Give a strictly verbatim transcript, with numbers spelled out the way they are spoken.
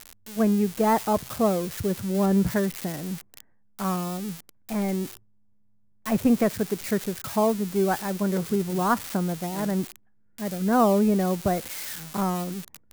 when you get up close with one person, um, and I think that's what the church is called to do. I, I wonder if we've lost some of that, and I don't know, you know, but um,